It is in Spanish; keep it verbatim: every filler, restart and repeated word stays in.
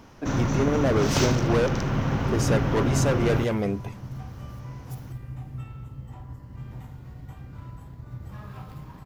y tiene una versión web que se actualiza diariamente.